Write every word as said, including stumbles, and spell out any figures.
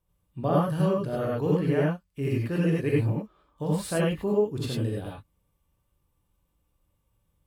ᱵᱟᱨ ᱫᱷᱟᱣ ᱫᱟᱨᱟ ᱜᱳᱞ ᱨᱮᱭᱟᱜ ᱮ ᱨᱤᱠᱟᱹ ᱞᱮᱫ ᱨᱮᱦᱚᱸ ᱚᱯᱷᱥᱟᱭᱤᱰ ᱠᱚ ᱩᱪᱷᱟᱹᱱ ᱞᱮᱫᱟ ᱾